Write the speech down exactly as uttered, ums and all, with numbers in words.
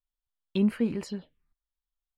Indfrielse.